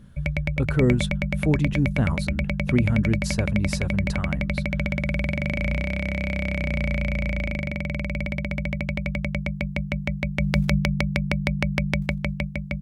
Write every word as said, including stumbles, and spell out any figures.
occurs forty-two thousand three hundred seventy-seven times.